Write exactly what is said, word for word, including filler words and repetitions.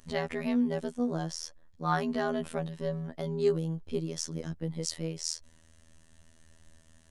after him nevertheless, lying down in front of him and mewing piteously up in his face.